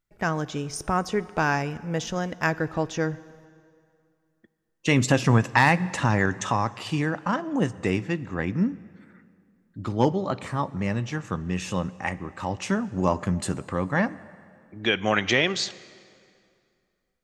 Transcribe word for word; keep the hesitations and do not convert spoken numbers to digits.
Technology, sponsored by Michelin Agriculture. James Teschner with Ag Tire Talk here. I'm with David Graydon, Global Account Manager for Michelin Agriculture. Welcome to the program. Good morning, James.